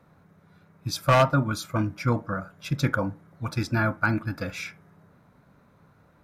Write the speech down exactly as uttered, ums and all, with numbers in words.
His father was from Jobra, Chittagong, what is now Bangladesh.